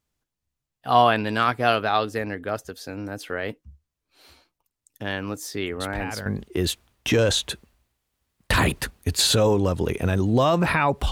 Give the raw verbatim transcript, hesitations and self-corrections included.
Oh, and the knockout of Alexander Gustafsson. That's right. And let's see. Ryan's pattern is just tight. It's so lovely. And I love how